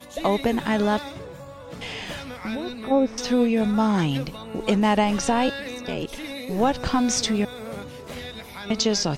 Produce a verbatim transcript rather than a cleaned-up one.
open. I love what goes through your mind in that anxiety state. What comes to your images or